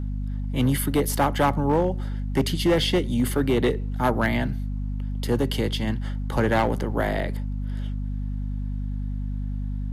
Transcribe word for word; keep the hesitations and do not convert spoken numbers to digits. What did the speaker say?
and you forget stop, drop, and roll, they teach you that shit, you forget it. I ran to the kitchen, put it out with a rag.